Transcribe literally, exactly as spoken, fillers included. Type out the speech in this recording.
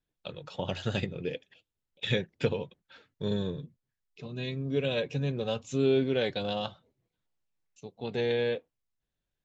あの、変わらないので、えっと、うん。去年ぐらい、去年の夏ぐらいかな。そこで、